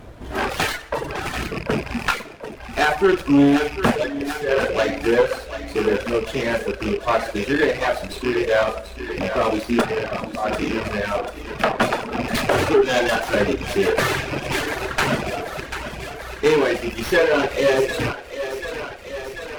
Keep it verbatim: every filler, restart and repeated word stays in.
After it's moved, you set it like this, so there's no chance that the epoxy, because you're going to have some screws out. You can probably see the epoxy in and out. Put it on that side, you can see it. Anyways, if you set it on edge,